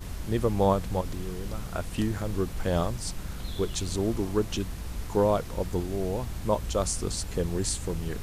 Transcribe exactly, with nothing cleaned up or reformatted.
Never mind, my dear Emma, a few hundred pounds, which is all the rigid gripe of the law, not justice, can wrest from you.